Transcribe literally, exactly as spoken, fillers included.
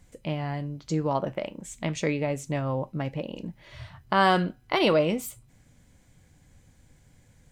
and do all the things. I'm sure you guys know my pain. Um, anyways,